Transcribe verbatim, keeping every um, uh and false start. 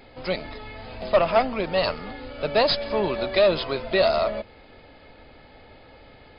Drink. For a hungry man, the best food goes with beer.